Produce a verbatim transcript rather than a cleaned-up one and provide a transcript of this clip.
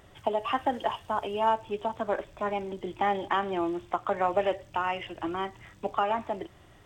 هلا بحسب الإحصائيات هي تعتبر أستراليا من البلدان الآمنة والمستقرة وبلد التعايش والأمان مقارنة